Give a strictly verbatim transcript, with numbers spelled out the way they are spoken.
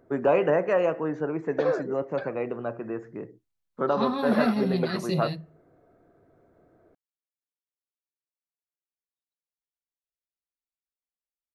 कोई गाइड है क्या या कोई सर्विस एजेंसी जो अच्छा सा गाइड बना के दे सके? थोड़ा हाँ बहुत हाँ पैसा है है मिलेगा तो कोई ऐसे है। साथ।